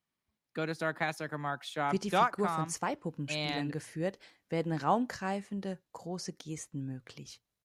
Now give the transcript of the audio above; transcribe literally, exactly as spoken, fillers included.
Go to starcaster remarks shop dot com. Wird die Figur von zwei Puppenspielern geführt, werden raumgreifende, große Gesten möglich.